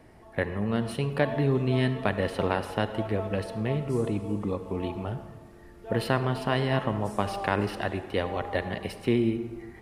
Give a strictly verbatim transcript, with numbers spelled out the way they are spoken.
Renungan singkat di Hunian pada Selasa tiga belas Mei dua ribu dua puluh lima bersama saya Romo Paskalis Aditya Wardana S C I